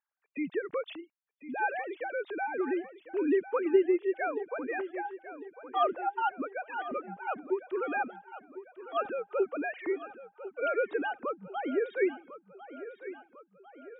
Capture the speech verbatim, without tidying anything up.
टिचरपछि नारायणका रचनाहरूले उनले पहिले लेखेका उपन्यासका अर्थ आत्मकथात्मक भावको तुलनामा अझ कल्पनाशील र रचनात्मक बाह्य शैली